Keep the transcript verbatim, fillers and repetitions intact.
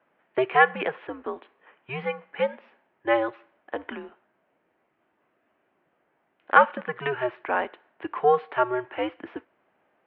They can be assembled using pins, nails, and glue. After the glue has dried, the coarse tamarind paste is